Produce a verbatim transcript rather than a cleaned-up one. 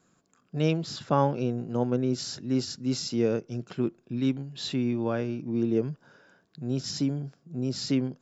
names found in nominees' list this year include Lim Siew Wai William Nissim Nassim